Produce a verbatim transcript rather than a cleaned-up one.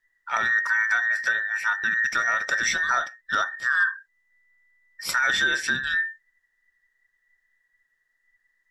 Hayır, Karadeniz'de benim bir tane arkadaşım var. Yaptı. Sana şey söyleyeyim.